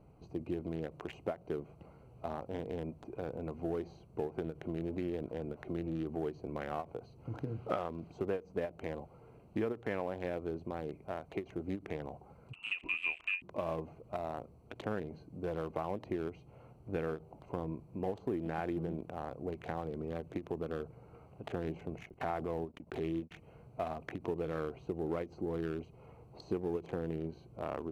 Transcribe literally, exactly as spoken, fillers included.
to give me a perspective uh, and and, uh, and a voice both in the community and, and the community a voice in my office. Okay. Um, so that's that panel. The other panel I have is my uh, case review panel of uh, attorneys that are volunteers that are from mostly not even uh, Lake County. I mean, I have people that are attorneys from Chicago, DuPage, uh, people that are civil rights lawyers, civil attorneys, uh,